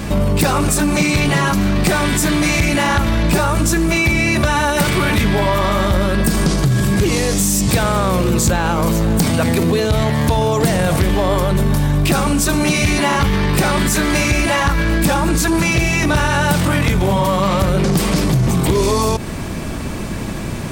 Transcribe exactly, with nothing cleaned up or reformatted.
Come to me now, come to me now, come to me, my pretty one. It's gone south like it will for everyone. Come to me now, come to me now, come to me, my pretty one. Whoa.